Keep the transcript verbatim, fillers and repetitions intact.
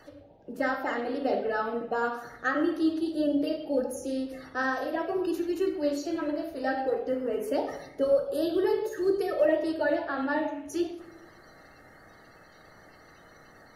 যা family background বা আমি কি কি ইনটেক করছি এরকম কিছু কিছু কোয়েশ্চেন আমাকে ফিল আপ করতে হয়েছে। তো এইগুলোর থ্রুতে ওরা কি করে আমার যে